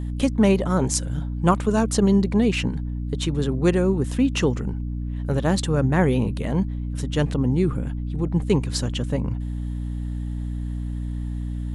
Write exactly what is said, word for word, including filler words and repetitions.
Kit made answer, not without some indignation, that she was a widow with three children, and that as to her marrying again, if the gentleman knew her, he wouldn't think of such a thing.